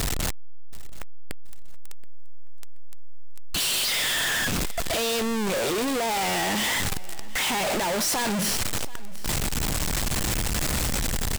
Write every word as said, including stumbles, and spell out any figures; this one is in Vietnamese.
Em nghĩ là hạt đậu xanh.